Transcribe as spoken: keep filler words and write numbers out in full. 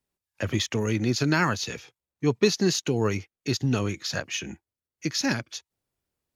Every story needs a narrative. Your business story is no exception. Except